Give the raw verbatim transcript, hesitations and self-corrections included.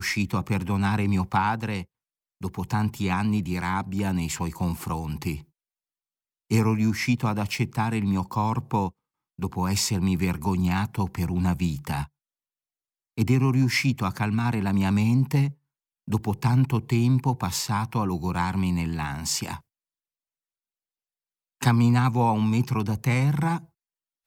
riuscito a perdonare mio padre dopo tanti anni di rabbia nei suoi confronti. Ero riuscito ad accettare il mio corpo dopo essermi vergognato per una vita. Ed ero riuscito a calmare la mia mente dopo tanto tempo passato a logorarmi nell'ansia. Camminavo a un metro da terra